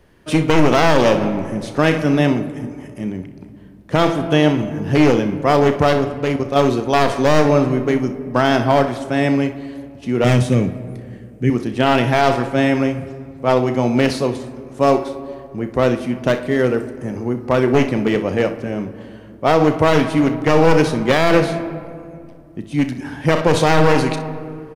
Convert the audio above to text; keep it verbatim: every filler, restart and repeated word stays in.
You be with all of them and strengthen them and, and comfort them and heal them. Probably pray with be with those that lost loved ones. We'd be with Brian Hardy's family. But you would also be with the Johnny Hauser family. Father, we're going to miss those folks. We pray that you'd take care of their, and we pray that we can be of a help to them. Father, we pray that you would go with us and guide us, that you'd help us always